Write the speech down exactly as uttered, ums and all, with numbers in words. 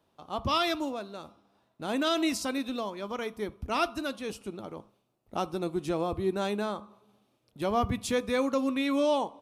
అపాయము వల్ల నాయనా నీ సన్నిధిలో ఎవరైతే ప్రార్థన చేస్తున్నారో ప్రార్థనకు జవాబు నాయనా, జవాబిచ్చే దేవుడవు నీవు.